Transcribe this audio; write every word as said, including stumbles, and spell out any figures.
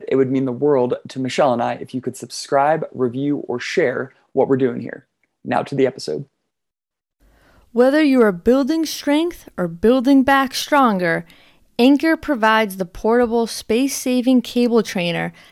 It would mean the world to Michelle and I if you could subscribe, review, or share what we're doing here. Now to the episode. Whether you are building strength or building back stronger, Anchor provides the portable, space-saving cable trainer